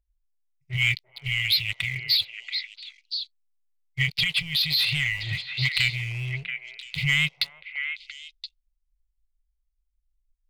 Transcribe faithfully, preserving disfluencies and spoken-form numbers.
Great music. We have three choices here. We can create